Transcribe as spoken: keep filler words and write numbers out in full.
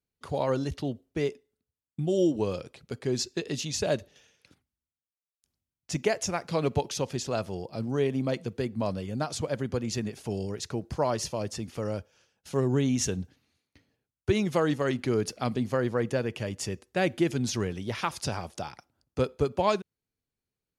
require a little bit more work because, as you said, to get to that kind of box office level and really make the big money, and that's what everybody's in it for. It's called prize fighting for a for a reason. Being very, very good and being very, very dedicated, they're givens, really. You have to have that. But but by the